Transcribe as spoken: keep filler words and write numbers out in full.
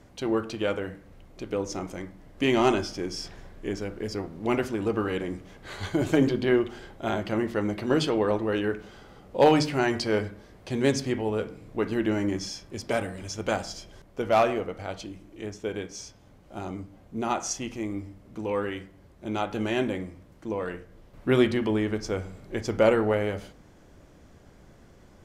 to work together to build something. Being honest is is a is a wonderfully liberating thing to do, uh, coming from the commercial world where you're always trying to convince people that what you're doing is is better and is the best. The value of Apache is that it's um, not seeking glory and not demanding glory. Really do believe it's a it's a better way of